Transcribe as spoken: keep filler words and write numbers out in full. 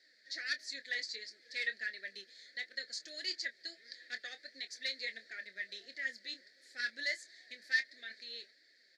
Charts utilise చేయడం కానివ్వండి, లేకపోతే ఒక స్టోరీ చెప్తూ ఆ టాపిక్ని ఎక్స్ప్లెయిన్ చేయడం కానివ్వండి, it has been fabulous. In fact మనకి